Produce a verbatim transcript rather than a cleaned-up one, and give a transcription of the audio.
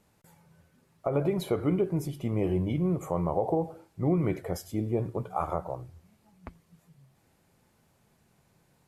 Allerdings verbündeten sich die Meriniden von Marokko nun mit Kastilien und Aragon.